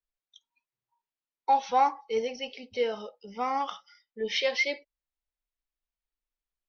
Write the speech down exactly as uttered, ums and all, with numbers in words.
Enfin les exécuteurs vinrent le chercher